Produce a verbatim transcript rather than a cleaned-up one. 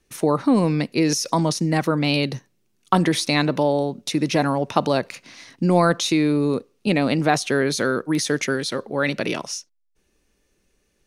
for whom is almost never made understandable to the general public, nor to, you know, investors or researchers or, or anybody else.